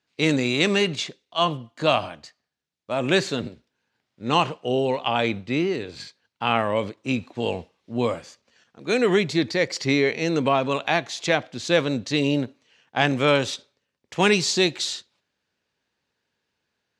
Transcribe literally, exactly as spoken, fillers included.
in the image of God. But listen, not all ideas are of equal worth. I'm going to read you a text here in the Bible, Acts chapter seventeen and verse twenty-six